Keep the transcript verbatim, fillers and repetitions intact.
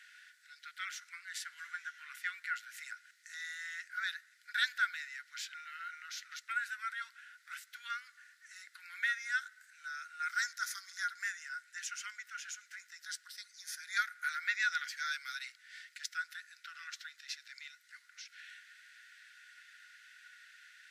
pero en total suman ese volumen de población que os decía. Eh, a ver, renta media, pues los, los planes de barrio actúan eh, como media, la, la renta familiar media de esos ámbitos es un treinta y tres por ciento inferior a la media de la Ciudad de Madrid, que está entre, en torno a los treinta y siete mil euros.